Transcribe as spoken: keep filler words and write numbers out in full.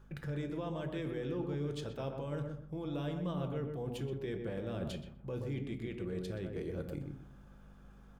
ખરીદવા માટે વહેલો ગયો છતાં પણ હું લાઇનમાં આગળ પહોંચ્યો તે પહેલાં જ બધી ટિકિટ વેચાઈ ગઈ હતી.